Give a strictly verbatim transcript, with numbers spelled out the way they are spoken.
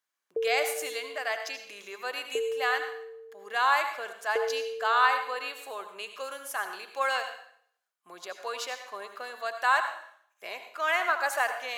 Gas सिलिंडराची delivery दितल्यान पुराय खर्चाची काय बरी फोडणी करून सांगली पळय. म्हजे पयशे खंय खंय वतात तें कळ्ळें म्हाका सारकें.